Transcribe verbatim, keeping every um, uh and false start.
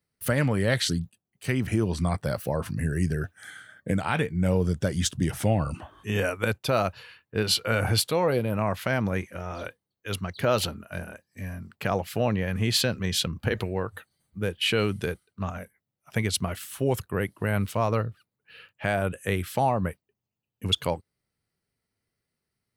family actually, Cave Hill is not that far from here either. And I didn't know that that used to be a farm. Yeah, that uh, is a historian in our family uh, is my cousin uh, in California. And he sent me some paperwork that showed that my, I think it's my fourth great grandfather had a farm. It, it was called